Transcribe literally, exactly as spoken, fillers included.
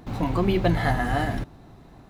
ผมก็มีปัญหา